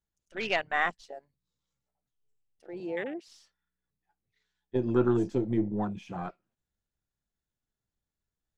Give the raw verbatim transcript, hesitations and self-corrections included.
three-gun match in three years. It literally took me one shot.